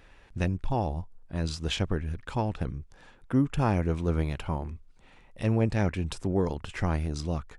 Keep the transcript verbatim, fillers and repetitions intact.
Then Paul, as the shepherd had called him, grew tired of living at home, and went out into the world to try his luck.